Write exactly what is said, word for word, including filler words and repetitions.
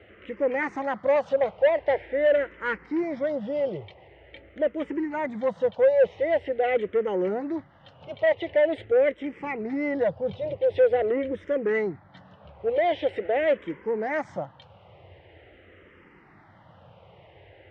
que começa na próxima quarta-feira aqui em Joinville. Uma possibilidade de você conhecer a cidade pedalando e praticar o esporte em família, curtindo com seus amigos também. O Mexa-se Bike começa